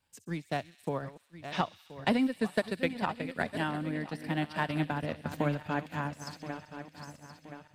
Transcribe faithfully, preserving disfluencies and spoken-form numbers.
reset for health. I think this is such a big topic right now, and we were just kind of chatting about it before the podcast.